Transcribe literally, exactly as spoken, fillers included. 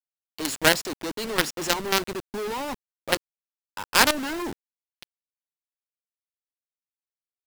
is rest a good thing, or is, is Elmore going to cool off? Like, I don't know.